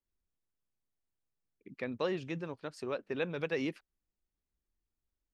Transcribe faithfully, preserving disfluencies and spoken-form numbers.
كان طايش جدا، وفي نفس الوقت لما بدأ يفهم